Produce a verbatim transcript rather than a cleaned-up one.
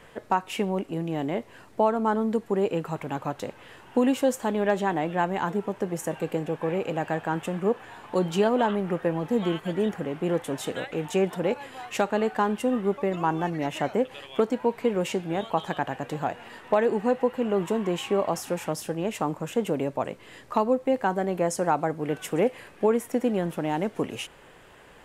পাকশিমুল ইউনিয়নের পরমানন্দপুরে এ ঘটনা ঘটে। পুলিশ ও স্থানীয়রা জানায়, গ্রামে আধিপত্য বিস্তারকে কেন্দ্র করে এলাকার কাঞ্চন গ্রুপ ও জিয়াউল আমিন গ্রুপের মধ্যে দীর্ঘদিন ধরে বিরোধ চলছিল। এর জের ধরে সকালে কাঞ্চন গ্রুপের মান্নান মিয়ার সাথে প্রতিপক্ষের রশিদ মিয়ার কথা কাটাকাটি হয়। পরে উভয় পক্ষের লোকজন দেশীয় অস্ত্রশস্ত্র নিয়ে সংঘর্ষে জড়িয়ে পড়ে। খবর পেয়ে কাঁদানে গ্যাস ও রাবার বুলেট ছুড়ে পরিস্থিতি নিয়ন্ত্রণে আনে পুলিশ।